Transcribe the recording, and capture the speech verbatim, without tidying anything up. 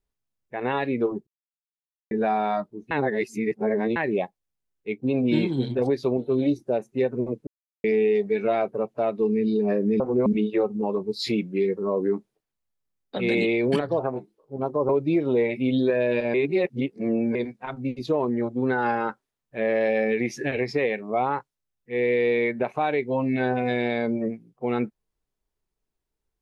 Canari, dove la cucina che si resta canaria, e quindi mm. da questo punto di vista stia tranquillo che verrà trattato nel, nel miglior modo possibile proprio. E una cosa, una cosa devo dirle, il mh, ha bisogno di una eh, ris- riserva eh, da fare con, eh, con